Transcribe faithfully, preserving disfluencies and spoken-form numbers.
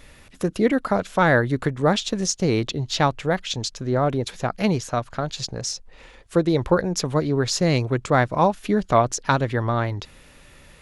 If the theater caught fire, you could rush to the stage and shout directions to the audience without any self-consciousness, for the importance of what you were saying would drive all fear thoughts out of your mind.